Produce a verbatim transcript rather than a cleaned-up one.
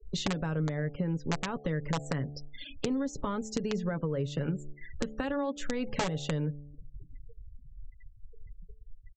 about Americans without their consent. In response to these revelations, the Federal Trade Commission